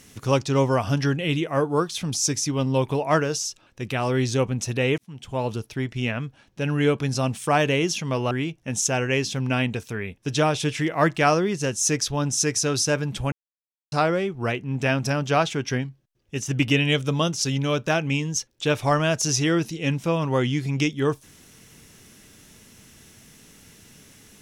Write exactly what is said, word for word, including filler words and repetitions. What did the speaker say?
We've collected over one hundred eighty artworks from sixty-one local artists. The gallery is open today from twelve to three p.m., then reopens on Fridays from eleven to three and Saturdays from nine to three. The Joshua Tree Art Gallery is at six one six oh seven twentieth Highway, right in downtown Joshua Tree. It's the beginning of the month, so you know what that means. Jeff Harmatz is here with the info on where you can get your